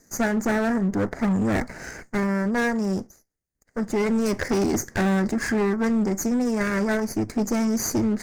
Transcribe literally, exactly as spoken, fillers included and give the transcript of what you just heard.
相交了很多朋友。嗯、呃，那你我觉得你也可以呃就是问你的经理啊，要一些推荐一些你